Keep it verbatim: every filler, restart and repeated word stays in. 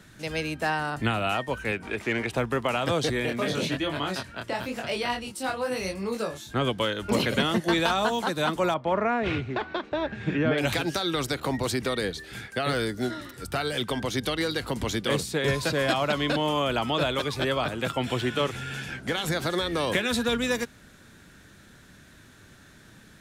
de Medita. Nada, pues que tienen que estar preparados y en esos sitios más. ¿Te has fijado? Ella ha dicho algo de desnudos. No, pues, pues que tengan cuidado, que te dan con la porra y... y Me verás. Encantan los descompositores. Claro, está el compositor y el descompositor. Es, es eh, ahora mismo la moda, es lo que se lleva, el descompositor. Gracias, Fernando. Que no se te olvide que...